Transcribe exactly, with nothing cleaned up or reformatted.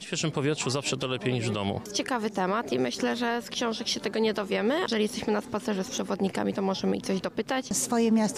W świeżym powietrzu zawsze to lepiej niż w domu. Ciekawy temat i myślę, że z książek się tego nie dowiemy. Jeżeli jesteśmy na spacerze z przewodnikami, to możemy ich coś dopytać. Swoje miasto